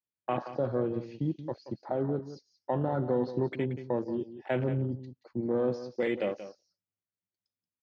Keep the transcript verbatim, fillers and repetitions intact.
After her defeat of the pirates, Honor goes looking for the Heavenly Commerce Raiders.